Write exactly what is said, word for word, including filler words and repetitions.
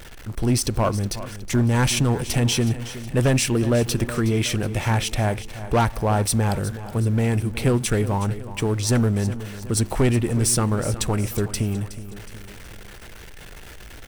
and police department drew national attention and eventually led to the creation of the hashtag Black Lives Matter when the man who killed Trayvon, George Zimmerman, was acquitted in the summer of twenty thirteen.